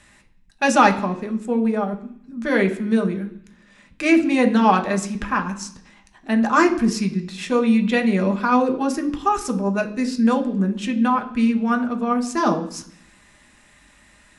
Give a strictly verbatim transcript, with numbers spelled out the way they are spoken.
as I call him, for we are very familiar, gave me a nod as he passed, and I proceeded to show Eugenio how it was impossible that this nobleman should not be one of ourselves.